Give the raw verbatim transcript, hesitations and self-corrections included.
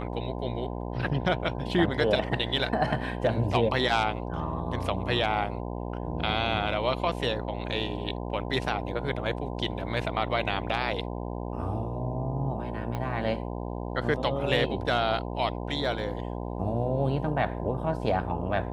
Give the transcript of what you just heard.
มันโกมุโกมุชื่อมันก็จะเป็นอย่างนี้แหละเป็นสองจำชื่อพยางค์อ๋อเป็นสองพยางค์อ่าแต่ว่าข้อเสียของไอ้ผลปีศาจเนี่ยก็คือทำให้ผู้กินเนี่ยไม่สามารถว่ายน้ำได้อ๋อว่ายน้ำไม่ได้เลยก็เอ้คือตกทะเลยปุ๊บจะอ่อนเปลี้ยเลยโอ้ยนี่ต้องแบบโอ้ยข้อเสียของแบบ